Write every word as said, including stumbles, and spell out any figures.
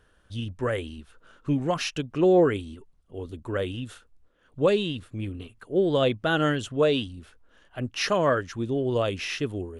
ye brave, who rush to glory or the grave. Wave, Munich, all thy banners wave, and charge with all thy chivalry.